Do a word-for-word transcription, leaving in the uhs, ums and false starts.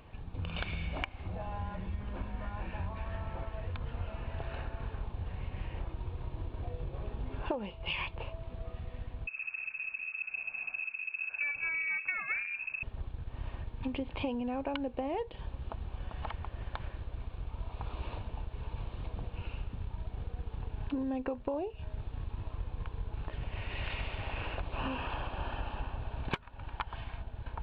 Who is that? I'm just hanging out on the bed. My good boy.